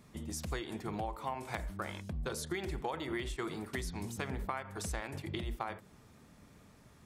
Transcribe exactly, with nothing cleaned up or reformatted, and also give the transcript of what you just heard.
display into a more compact frame. The screen-to-body ratio increased from seventy-five percent to eighty-five percent.